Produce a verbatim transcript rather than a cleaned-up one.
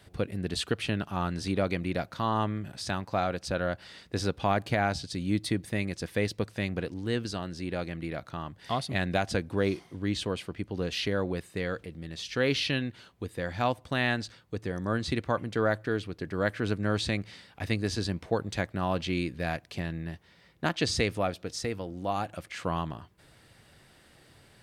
put in the description on z dog m d dot com, SoundCloud, et cetera. This is a podcast. It's a YouTube thing. It's a Facebook thing, but it lives on z dog m d dot com. Awesome. And that's a great resource for people to share with their administration, with their health plans, with their emergency department directors, with their directors of nursing. I think this is important technology that can not just save lives, but save a lot of trauma.